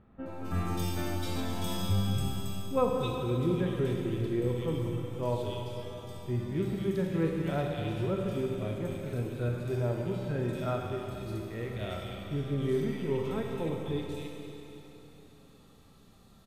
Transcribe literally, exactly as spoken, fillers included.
Welcome to the new decorating video from Hook Garden. These beautifully decorated items were produced by guest presenter renowned wood-turning artist Rick Agard, using the original high-quality